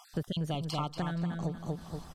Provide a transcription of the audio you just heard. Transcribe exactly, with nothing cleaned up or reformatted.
the things I've taught them